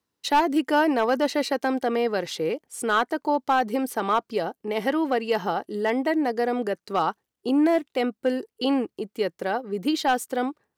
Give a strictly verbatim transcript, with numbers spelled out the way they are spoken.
षाधिक नवदशशतं तमे वर्षे स्नातकोपाधिं समाप्य नेहरू वर्यः लण्डन् नगरं गत्वा इन्नर् टेम्पल् इन् इत्यत्र विधिशास्त्रं